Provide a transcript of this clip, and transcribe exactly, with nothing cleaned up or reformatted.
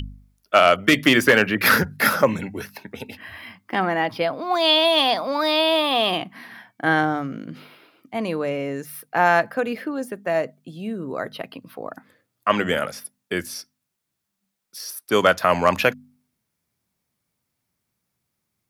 uh, big penis energy coming with me. Coming at you. Wah, wah. Um, anyways, uh, Cody, who is it that you are checking for? I'm going to be honest. It's still that time where I'm checking.